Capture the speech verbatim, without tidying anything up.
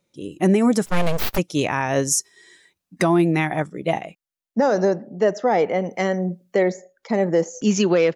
And they were defining sticky as going there every day. No, the, that's right. And and there's kind of this easy way of